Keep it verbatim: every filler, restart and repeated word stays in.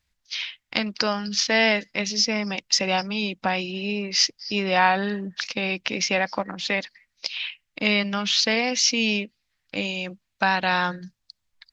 Entonces, ese se me- sería mi país ideal que quisiera conocer. Eh, no sé si eh, para